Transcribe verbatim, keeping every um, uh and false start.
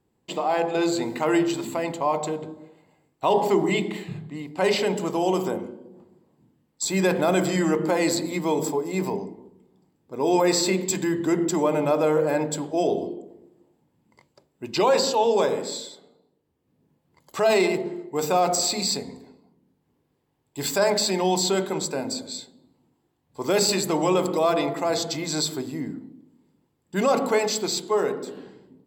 the idlers, encourage the faint-hearted, help the weak, be patient with all of them. See that none of you repays evil for evil, but always seek to do good to one another and to all. Rejoice always. Pray without ceasing. Give thanks in all circumstances, for this is the will of God in Christ Jesus for you. Do not quench the Spirit.